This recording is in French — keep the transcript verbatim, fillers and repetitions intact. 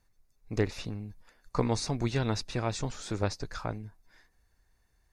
Delphine, commençant bouillir l'inspiration sous ce vaste crâne.